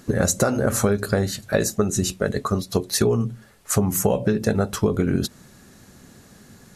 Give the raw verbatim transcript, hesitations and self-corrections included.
Er ist dann erfolgreich, als man sich bei der Konstruktion vom Vorbild der Natur gelöst hat.